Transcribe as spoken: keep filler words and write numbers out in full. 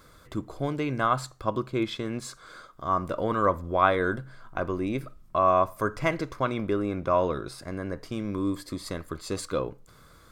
To Condé Nast Publications, um, the owner of Wired, I believe, uh, for ten to twenty billion dollars, and then the team moves to San Francisco.